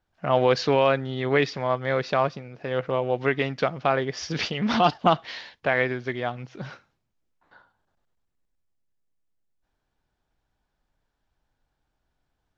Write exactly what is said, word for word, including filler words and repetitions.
然后我说你为什么没有消息呢？他就说我不是给你转发了一个视频吗？大概就是这个样子。